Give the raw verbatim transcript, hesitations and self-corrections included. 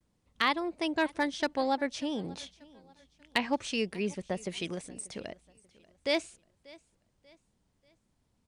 I don't think our friendship will ever change. I hope she agrees with us if she listens to it. This